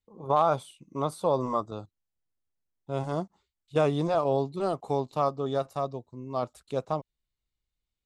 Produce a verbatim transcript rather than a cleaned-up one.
Var. Nasıl olmadı? Hı hı. Ya yine oldu ya, koltuğa da yatağa dokundun, artık yatamam.